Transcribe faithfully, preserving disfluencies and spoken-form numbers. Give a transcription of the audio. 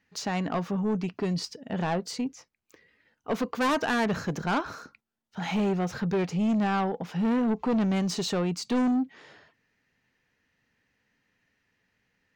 zijn over hoe die kunst eruit ziet. Over kwaadaardig gedrag. Van hé, hey, wat gebeurt hier nou? Of huh, hoe kunnen mensen zoiets doen?